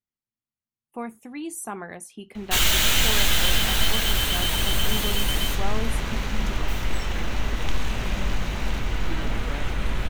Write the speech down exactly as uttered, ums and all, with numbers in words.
For three summers he conducted choruses and orchestras in England as well as in England.